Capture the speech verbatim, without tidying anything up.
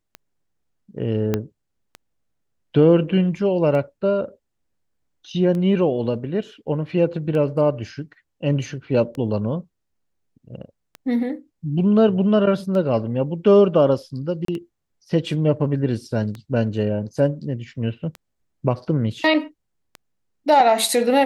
Ee, Dördüncü olarak da Kia Niro olabilir. Onun fiyatı biraz daha düşük. En düşük fiyatlı olan o. Hı hı. Bunlar bunlar arasında kaldım ya. Bu dördü arasında bir seçim yapabiliriz sen, bence yani. Sen ne düşünüyorsun? Baktın mı hiç? Ben de araştırdım.